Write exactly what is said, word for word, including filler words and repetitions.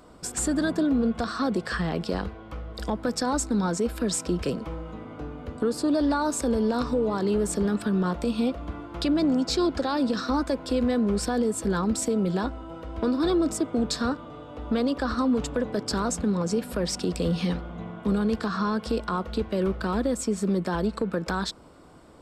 सिदरतुल मुंतहा दिखाया गया और पचास नमाजें फ़र्ज़ की गईं। रसूलुल्लाह सल्लल्लाहु अलैहि वसल्लम फरमाते हैं कि मैं नीचे उतरा यहाँ तक कि मैं मूसा अलैहिस्सलाम से मिला। उन्होंने मुझसे पूछा, मैंने कहा मुझ पर पचास नमाजें फ़र्ज़ की गई हैं। उन्होंने कहा कि आपके पैरोकार ऐसी जिम्मेदारी को बर्दाश्त